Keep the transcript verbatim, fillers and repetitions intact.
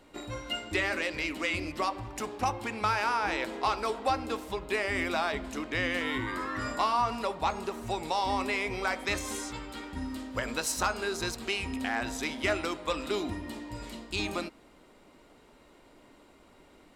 Dare any raindrop to plop in my eye on a wonderful day like today, on a wonderful morning like this, when the sun is as big as a yellow balloon. Even